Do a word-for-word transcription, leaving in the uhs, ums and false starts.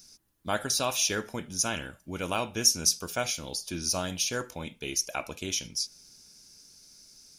Microsoft SharePoint Designer would allow business professionals to design SharePoint-based applications.